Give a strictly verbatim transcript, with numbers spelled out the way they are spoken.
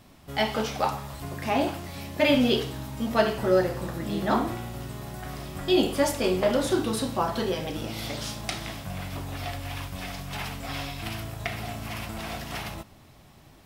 Eccoci qua, ok? Prendi un po' di colore con rullino, inizia a stenderlo sul tuo supporto di M D F.